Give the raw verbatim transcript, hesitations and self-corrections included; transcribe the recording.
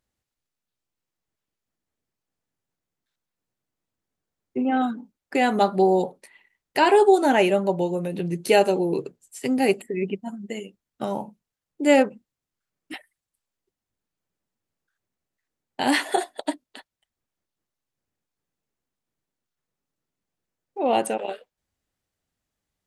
그냥 그냥 막 뭐 까르보나라 이런 거 먹으면 좀 느끼하다고 생각이 들긴 하는데 어 근데 맞아, 맞아.